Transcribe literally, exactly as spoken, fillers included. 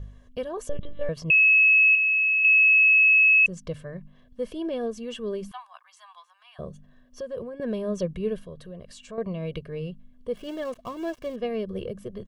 It also deserves notice. differ, the females usually somewhat resemble the males, so that when the males are beautiful to an extraordinary degree, the females almost invariably exhibit